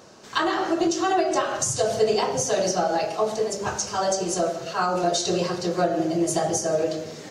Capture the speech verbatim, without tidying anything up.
And uh, we've been trying to adapt stuff for the episode as well, like often there's practicalities of how much do we have to run in this episode.